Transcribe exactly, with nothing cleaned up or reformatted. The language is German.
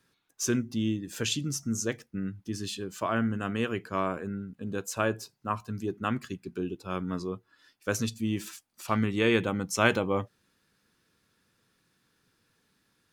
sind die verschiedensten Sekten, die sich äh, vor allem in Amerika in, in der Zeit nach dem Vietnamkrieg gebildet haben. Also ich weiß nicht, wie f- familiär ihr damit seid, aber